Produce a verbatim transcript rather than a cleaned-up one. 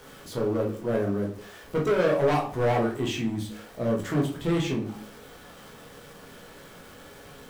So red, right on red. But there are a lot broader issues of transportation.